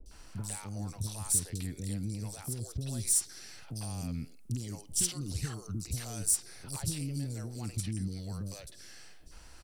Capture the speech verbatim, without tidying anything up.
that Arnold Classic, and, and you know, that fourth place, um, you know, certainly hurt because I came in there wanting to do more, but